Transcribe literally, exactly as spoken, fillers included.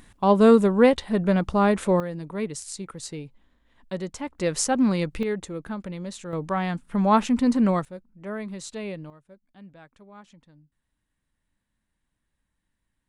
Although the writ had been applied for in the greatest secrecy, a detective suddenly appeared to accompany Mister O'Brien from Washington to Norfolk during his stay in Norfolk and back to Washington.